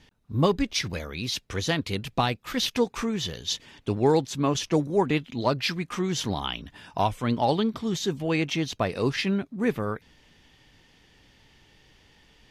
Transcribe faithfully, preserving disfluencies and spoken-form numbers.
Mobituaries presented by Crystal Cruises, the world's most awarded luxury cruise line, offering all-inclusive voyages by ocean, river,